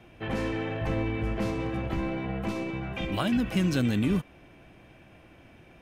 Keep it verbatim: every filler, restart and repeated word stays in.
Line the pins on the new